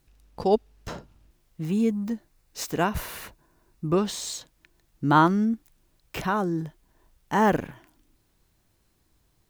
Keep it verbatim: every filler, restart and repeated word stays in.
kopp, vid, straff, buss, man, kall, R.